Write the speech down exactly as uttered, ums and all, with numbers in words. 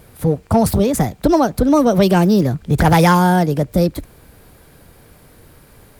faut construire ça. Tout le monde, tout le monde va, va y gagner, là. Les travailleurs, les gars de tape, tout.